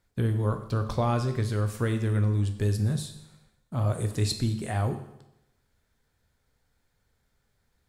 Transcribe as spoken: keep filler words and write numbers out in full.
They work their closet because they're afraid they're going to lose business uh, if they speak out.